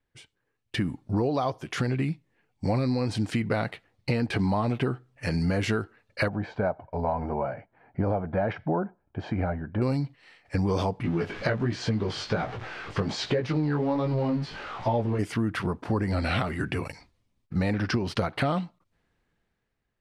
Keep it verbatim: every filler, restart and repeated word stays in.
to roll out the Trinity, one-on-ones and feedback, and to monitor and measure every step along the way. You'll have a dashboard to see how you're doing, and we'll help you with every single step, from scheduling your one-on-ones all the way through to reporting on how you're doing. manager tools dot com.